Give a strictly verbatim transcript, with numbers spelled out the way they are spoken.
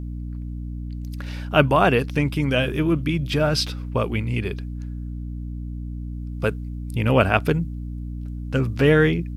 I bought it thinking that it would be just what we needed. But you know what happened? The very